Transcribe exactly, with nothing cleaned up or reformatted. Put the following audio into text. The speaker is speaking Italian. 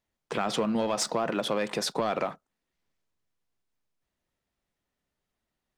tra la sua nuova squadra e la sua vecchia squadra.